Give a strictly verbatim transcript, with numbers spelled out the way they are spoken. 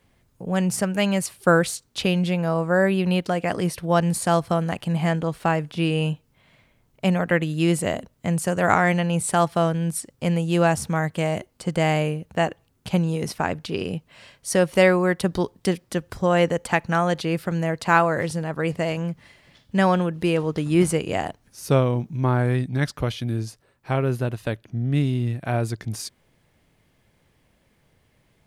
when something is first changing over, you need like at least one cell phone that can handle five G in order to use it. And so there aren't any cell phones in the U S market today that can use five G. So if they were to, bl- to deploy the technology from their towers and everything, no one would be able to use it yet. So my next question is, how does that affect me as a consumer?